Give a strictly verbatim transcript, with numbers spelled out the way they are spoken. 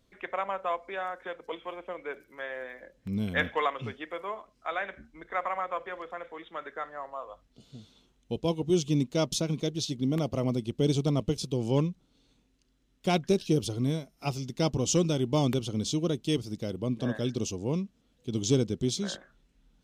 και πράγματα τα οποία, ξέρετε, πολλές φορές δεν φαίνονται με... ναι, εύκολα μες στο γήπεδο, αλλά είναι μικρά πράγματα τα οποία βοηθάνε πολύ σημαντικά μια ομάδα. Ο ΠΑΟΚ, ο οποίος γενικά ψάχνει κάποια συγκεκριμένα πράγματα και πέρυσι όταν απέκτησε το Βον, κάτι τέτοιο έψαχνε. Αθλητικά προσόντα, rebound έψαχνε σίγουρα και επιθετικά rebound. Ναι. Ήταν ο καλύτερος ο Βον και το ξέρετε επίσης. Ναι.